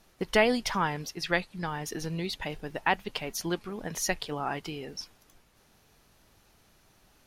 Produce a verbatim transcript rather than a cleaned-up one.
The "Daily Times" is recognized as a newspaper that advocates liberal and secular ideas.